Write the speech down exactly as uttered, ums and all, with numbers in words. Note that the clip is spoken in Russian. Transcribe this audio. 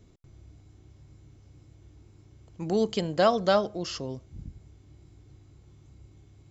булкин дал дал ушел